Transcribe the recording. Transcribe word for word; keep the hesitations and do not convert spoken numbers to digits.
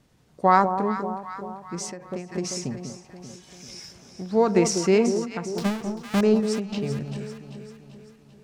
quatro e setenta e cinco. Vou descer aqui meio centímetro.